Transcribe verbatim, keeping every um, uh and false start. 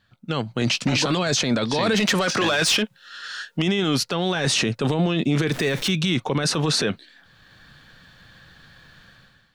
Não, a gente, a gente tá no oeste ainda. Agora Sim. a gente vai pro Sim. leste. Meninos, então leste. Então vamos inverter aqui. Gui, começa você.